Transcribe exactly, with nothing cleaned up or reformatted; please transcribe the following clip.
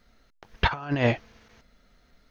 Thane